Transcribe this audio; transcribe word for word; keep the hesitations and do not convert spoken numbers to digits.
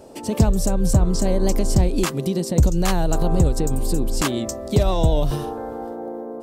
ใช้คำซ้ำๆใช้แล้วก็ใช้อีกเหมือนที่เธอใช้คำน่ารักทำให้หัวใจผมสูบฉีดโย่